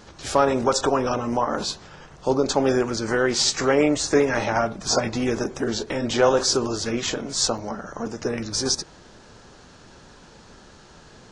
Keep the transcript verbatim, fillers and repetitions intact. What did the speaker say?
defining what's going on on Mars. Hoagland told me that it was a very strange thing I had, this idea that there's angelic civilizations somewhere, or that they exist.